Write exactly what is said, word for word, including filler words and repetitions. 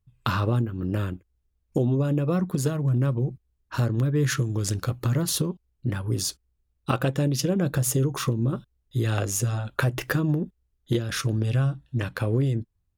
aha baana munaana. Omu baana barikuzaarwa nabo harimu abeshongozi nka Paraso na Wizo. Akatandikira na Kaseera okushoma yaza Katikamu yashomera na Kawempe.